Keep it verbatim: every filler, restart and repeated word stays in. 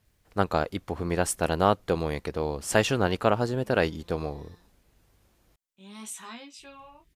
なんか一歩踏み出せたらなって思うんやけど、最初何から始めたらいいと思う？えー、最初